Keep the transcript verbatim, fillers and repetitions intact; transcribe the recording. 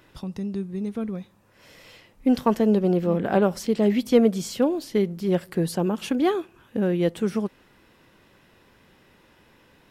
Trentaine de bénévoles, oui. Une trentaine de bénévoles. Alors, c'est la huitième édition, c'est dire que ça marche bien. Il euh, y a toujours